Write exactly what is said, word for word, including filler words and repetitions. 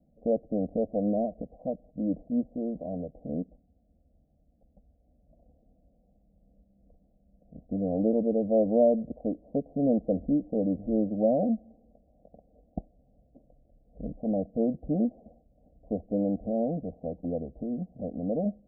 Careful being careful not to touch the adhesive on the tape. Just giving a little bit of a rub to create friction and some heat so it adheres well. And for my third piece, twisting and tearing just like the other two, right in the middle.